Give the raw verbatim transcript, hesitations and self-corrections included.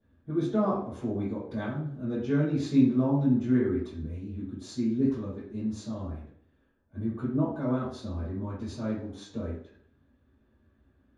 It was dark before we got down, and the journey seemed long and dreary to me, who could see little of it inside, and who could not go outside in my disabled state.